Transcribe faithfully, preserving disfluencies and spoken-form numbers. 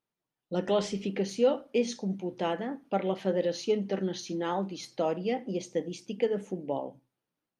La classificació és computada per la Federació Internacional d'Història i Estadística de Futbol.